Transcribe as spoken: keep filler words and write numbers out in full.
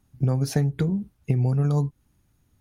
Novecento, a monologue